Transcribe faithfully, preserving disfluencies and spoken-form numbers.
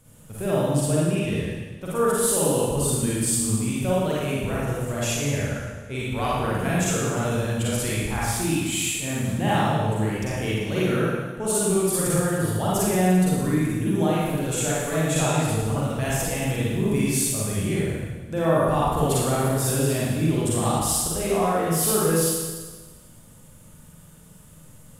The films when needed. The first solo Puss in Boots movie felt like a breath of fresh air, a proper adventure rather than just a pastiche, and now, over a decade later, Puss in Boots returns once again to breathe new life into the Shrek franchise with one of the best animated movies of the year. There are pop culture references and needle drops, but they are in service